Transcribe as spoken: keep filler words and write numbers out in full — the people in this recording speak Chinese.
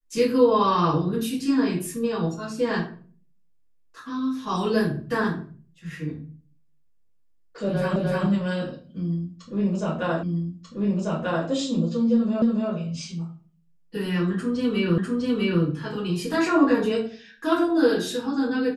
结果我们去见了一次面，我发现他好冷淡，就是可能可能你们嗯，因为你们长大，嗯，因为你们长大，但是你们中间都没有都没有联系吗？对，我们中间没有中间没有太多联系，但是我感觉高中的时候的那个